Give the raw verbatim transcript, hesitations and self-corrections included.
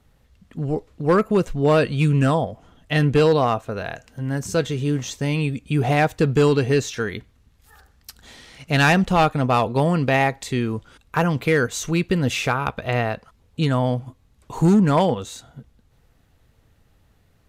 w- work with what you know and build off of that. And that's such a huge thing. You you have to build a history. And I'm talking about going back to, I don't care, sweeping the shop at, you know, who knows?